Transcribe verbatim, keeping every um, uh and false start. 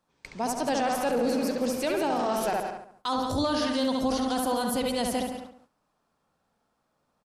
Басқа да жарыстарда өзімізді көрсетеміз, Алла қаласа. Ал қола жүлдені қоржынға салған Сабина Сәрсен